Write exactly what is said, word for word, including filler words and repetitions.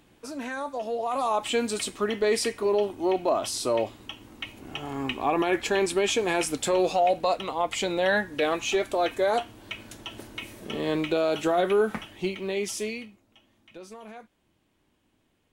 Doesn't have a whole lot of options. It's a pretty basic little little bus. So um, automatic transmission, has the tow haul button option there, downshift like that, and uh, driver heat and A C. Does not have